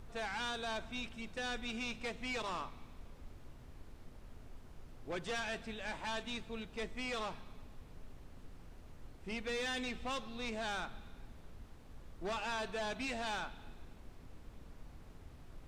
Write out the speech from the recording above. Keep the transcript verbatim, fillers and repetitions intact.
تعالى في كتابه كثيرا، وجاءت الأحاديث الكثيرة في بيان فضلها وآدابها